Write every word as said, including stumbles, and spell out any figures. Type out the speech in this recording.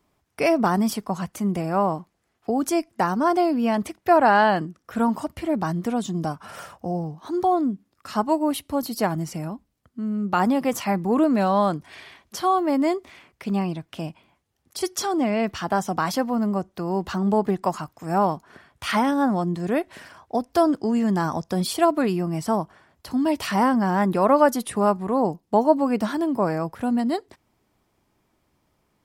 꽤 많으실 것 같은데요. 오직 나만을 위한 특별한 그런 커피를 만들어준다. 오, 한번 가보고 싶어지지 않으세요? 음, 만약에 잘 모르면 처음에는 그냥 이렇게 추천을 받아서 마셔보는 것도 방법일 것 같고요. 다양한 원두를 어떤 우유나 어떤 시럽을 이용해서 정말 다양한 여러 가지 조합으로 먹어보기도 하는 거예요. 그러면은